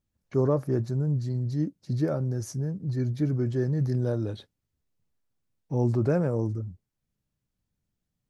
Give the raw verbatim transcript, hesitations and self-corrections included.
Coğrafyacının cinci, cici annesinin cırcır böceğini dinlerler. Oldu değil mi? Oldu.